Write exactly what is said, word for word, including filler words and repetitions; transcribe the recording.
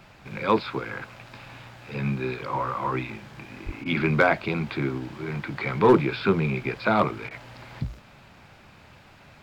elsewhere, in the, or, or even back into into Cambodia, assuming he gets out of there.